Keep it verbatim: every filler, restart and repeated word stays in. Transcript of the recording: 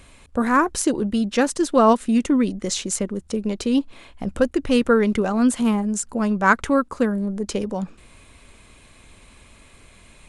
"Perhaps it would be just as well for you to read this," she said with dignity, and put the paper into Ellen's hands, going back to her clearing of the table.